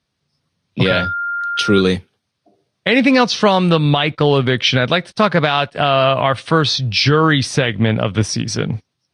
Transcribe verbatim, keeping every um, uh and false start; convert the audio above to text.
Okay. Yeah, truly. Anything else from the Michael eviction? I'd like to talk about uh, our first jury segment of the season.